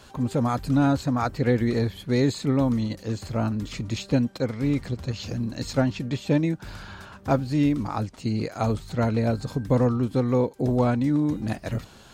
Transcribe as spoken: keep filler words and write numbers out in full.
كم سمعتنا سمعت راديو اس بي اس لومي عشرين شدشتن تري كلتشن عشرين شدشتنيو أبزي معلتي أستراليا زخبرلو زلو وانيو نعرف